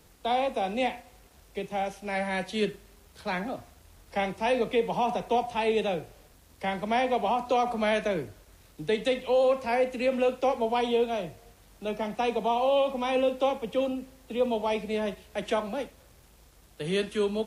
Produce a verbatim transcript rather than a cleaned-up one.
แต่แต่เนี่ยcái thà này hà chiết kháng rồi kháng Thái của cái bảo họ là top Thái rồi kháng Khmer của bảo họ top Khmer rồi tình tình ô Thái tiêm lớn top mà vay như này nơi kháng Tây của bảo ô Khmer lớn top và chun tiêm mà vay cái này hay trong mấy thì hiện chưa một